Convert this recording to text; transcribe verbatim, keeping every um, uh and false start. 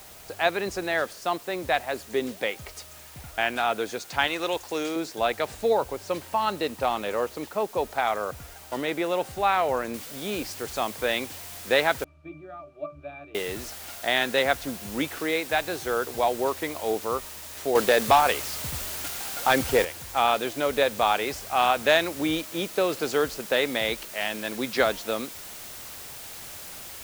There's evidence in there of something that has been baked. And uh, there's just tiny little clues like a fork with some fondant on it or some cocoa powder or maybe a little flour and yeast or something. They have to figure out what that is, and they have to recreate that dessert while working over four dead bodies. I'm kidding. Uh, there's no dead bodies. Uh, then we eat those desserts that they make, and then we judge them.